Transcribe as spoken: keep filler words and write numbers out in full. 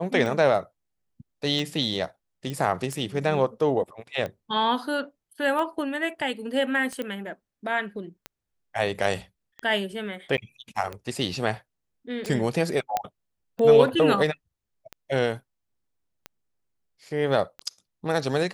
ต้องตื่นตั้งแต่แบบตีสี่อ่ะตีสามตีสี่เพื่อนั่งรถตู้แบบกรุงเทพอ๋อคือแสดงว่าคุณไม่ได้ไกลกรุงเทพมากใช่ไหมแบบบ้านคุณไกลไกลไกลอยู่ใช่ไหมตื่นตีสามตีสี่ใช่ไหมอืมอืมถึงกรุงเทพสิบเอ็ดโมงโหนั่งรถจริงเหรอตู้ไอ้ยนั่งเออคือแบบมันอาจจะไม่ได้